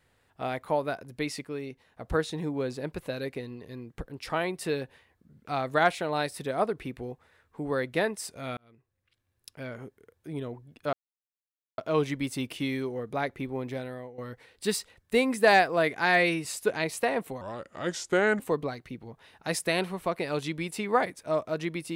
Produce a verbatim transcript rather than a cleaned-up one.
Uh, I call that basically a person who was empathetic and, and, and trying to uh, rationalize to the other people who were against, uh, uh, you know, uh, L G B T Q or black people in general, or just things that like I st- I stand for. I, I stand for black people. I stand for fucking L G B T rights, uh, L G B T